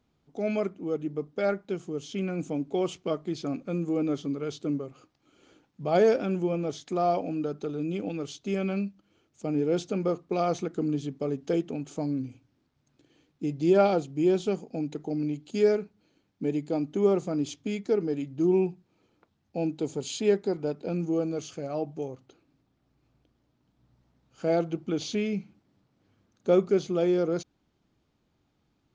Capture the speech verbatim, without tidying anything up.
bekommerd oor die beperkte voorsiening van kospakkies aan inwoners in Rustenburg. Baie inwoners kla omdat hulle nie ondersteuning van die Rustenburg plaaslike munisipaliteit ontvang nie. Die D A is besig om te kommunikeer met die kantoor van die speaker met die doel om te verseker dat inwoners gehelp word. Gert Du Plessis, caucusleier